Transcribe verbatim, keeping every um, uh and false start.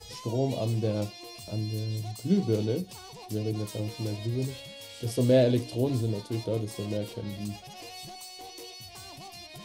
Strom an der, an der Glühbirne, wir reden jetzt einfach von der Glühbirne, desto mehr Elektronen sind natürlich da, desto mehr können die